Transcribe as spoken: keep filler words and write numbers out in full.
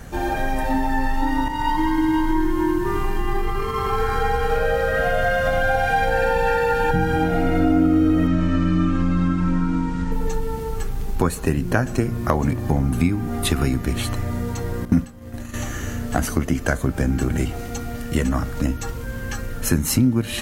Posteritate a unui om viu ce vă iubește. Ascult tic-tacul pendulei. E noapte. Sunt singur și